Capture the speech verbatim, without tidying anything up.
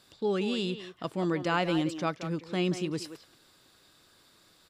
employee, a former diving instructor who claims he was